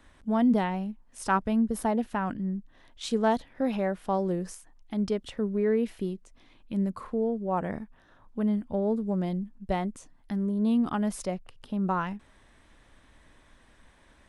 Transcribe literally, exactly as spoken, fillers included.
One day, stopping beside a fountain, she let her hair fall loose and dipped her weary feet in the cool water when an old woman, bent and leaning on a stick, came by.